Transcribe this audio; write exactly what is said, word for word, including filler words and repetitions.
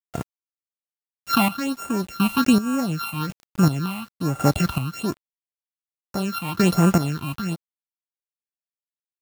好黑是皮肤病医院时，奶妈也和他同去。当时对同等人而言，